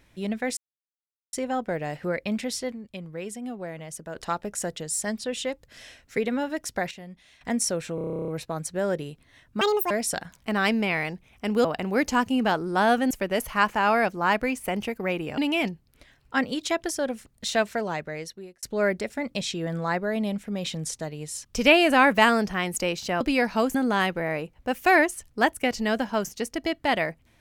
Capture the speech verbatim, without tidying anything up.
University of Alberta who are interested in raising awareness about topics such as censorship, freedom of expression, and social responsibility. My name is Larissa. And I'm Marin, and, we'll, and we're talking about love and for this half hour of library-centric radio. Tuning in. On each episode of Shelf for Libraries, we explore a different issue in library and information studies. Today is our Valentine's Day show. I'll be your host in the library. But first, let's get to know the host just a bit better.